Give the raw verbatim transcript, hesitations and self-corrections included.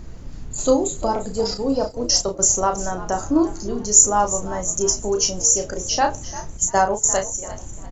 Соус бар, где жду я путь, чтобы славно отдохнуть. Люди славовна здесь очень все кричат. Здоров, сосед.